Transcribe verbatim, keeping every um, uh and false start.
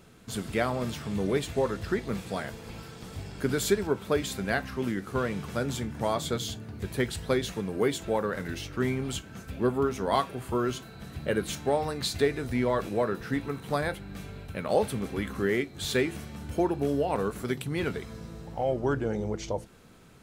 of gallons from the wastewater treatment plant. Could the city replace the naturally occurring cleansing process that takes place when the wastewater enters streams, rivers, or aquifers at its sprawling state-of-the-art water treatment plant, and ultimately create safe, potable water for the community? All we're doing in Wichita